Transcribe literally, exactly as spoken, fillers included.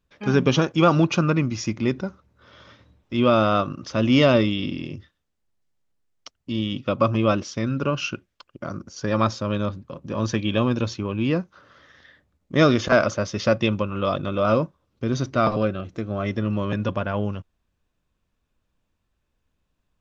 Entonces, Mm. pero yo iba mucho a andar en bicicleta. Iba, salía y, y capaz me iba al centro. Yo- an- sería más o menos de once kilómetros y volvía. Veo que ya, o sea, hace ya tiempo no lo, no lo hago. Pero eso estaba bueno, ¿viste? Como ahí tener un momento para uno.